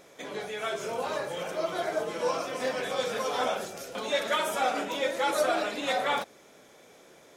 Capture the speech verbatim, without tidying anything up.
Nije kasar, nije kasar, nije kasar.